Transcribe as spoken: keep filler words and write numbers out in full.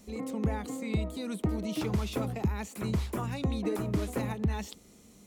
لیتون رقصید یه روز بودی شما شاخه اصلی آهنگ میدادیم واسه هر نسل